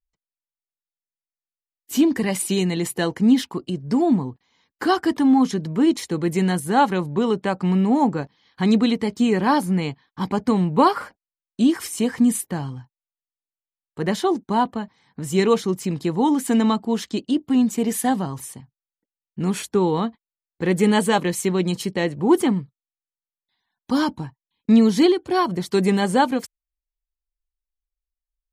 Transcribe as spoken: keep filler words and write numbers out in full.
Тимка рассеянно листал книжку и думал, как это может быть, чтобы динозавров было так много, они были такие разные, а потом бах, их всех не стало. Подошел папа, взъерошил Тимке волосы на макушке и поинтересовался. «Ну что, про динозавров сегодня читать будем?» «Папа, неужели правда, что динозавров